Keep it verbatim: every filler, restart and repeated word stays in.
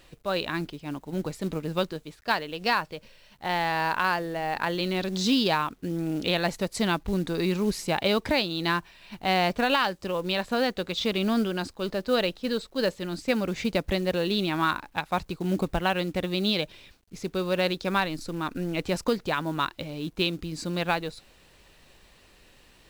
e poi anche che hanno comunque sempre un risvolto fiscale legate eh, al, all'energia mh, e alla situazione appunto in Russia e Ucraina. Eh, tra l'altro mi era stato detto che c'era in onda un ascoltatore, chiedo scusa se non siamo riusciti a prendere la linea, ma a farti comunque parlare o intervenire, se poi vorrei richiamare insomma mh, ti ascoltiamo, ma eh, i tempi insomma in radio